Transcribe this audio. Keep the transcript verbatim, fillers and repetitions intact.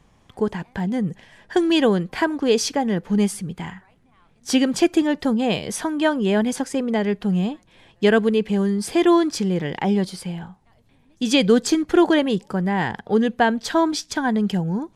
답하는 흥미로운 탐구의 시간을 보냈습니다. 지금 채팅을 통해 성경 예언 해석 세미나를 통해 여러분이 배운 새로운 진리를 알려주세요. 이제 놓친 프로그램이 있거나 오늘 밤 처음 시청하는 경우